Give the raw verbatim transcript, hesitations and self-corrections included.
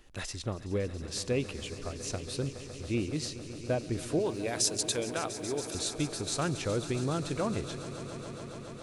That is not where the mistake is, replied Samson. It is that before the ass has turned up, the author speaks of Sancho as being mounted on it.